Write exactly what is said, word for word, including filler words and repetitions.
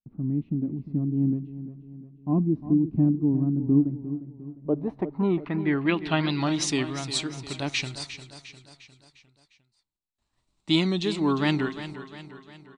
information that we see on the image. Obviously, we can't go around the building. But this technique can be a real time and money saver on certain productions. The images were rendered